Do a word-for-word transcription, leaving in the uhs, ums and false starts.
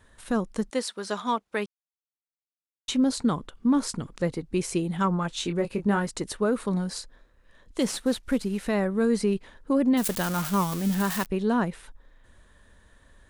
felt that this was a heartbreak. She must not, must not let it be seen how much she recognized its woefulness. This was pretty fair Rosie, who had never done a harm in her happy life.